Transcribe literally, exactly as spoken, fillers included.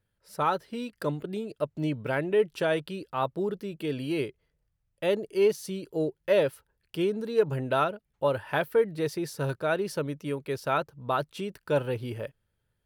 साथ ही कंपनी अपनी ब्रांडेड चाय की आपूर्ति के लिए एनएसीओएफ़, केंद्रीय भंडार और हैफ़ेड जैसी सहकारी समितियों के साथ बातचीत कर रही है।